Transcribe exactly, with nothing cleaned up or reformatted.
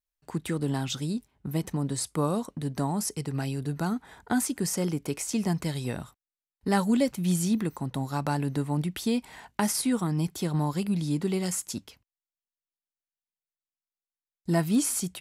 couture de lingerie, vêtements de sport, de danse et de maillots de bain, ainsi que celle des textiles d'intérieur. La roulette visible quand on rabat le devant du pied assure un étirement régulier de l'élastique. La vis située